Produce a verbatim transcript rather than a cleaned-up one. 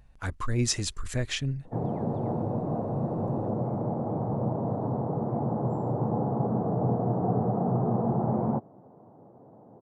I praise His perfection.